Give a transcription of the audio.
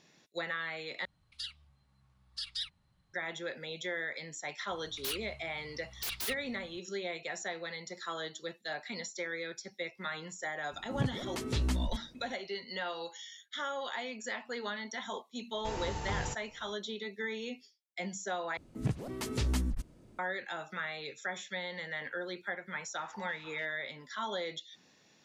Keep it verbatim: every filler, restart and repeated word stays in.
when I graduate major in psychology, and very naively, I guess I went into college with the kind of stereotypic mindset of I want to help people, but I didn't know how I exactly wanted to help people with that psychology degree. And so I part of my freshman and then early part of my sophomore year in college